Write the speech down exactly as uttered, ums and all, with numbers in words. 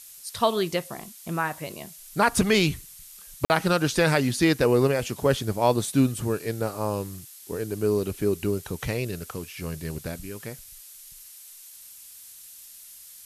It's totally different, in my opinion. Not to me, but I can understand how you see it that way. Let me ask you a question. If all the students were in the um were in the middle of the field doing cocaine and the coach joined in, would that be okay?